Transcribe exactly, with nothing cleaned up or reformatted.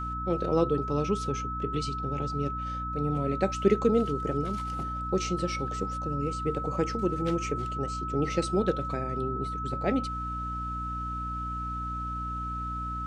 Вот, ладонь положу свою, чтобы приблизительно размер понимали. Так что рекомендую, прям нам очень зашел. Ксюха сказала, я себе такой хочу, буду в нем учебники носить. У них сейчас мода такая, они не с рюкзаками.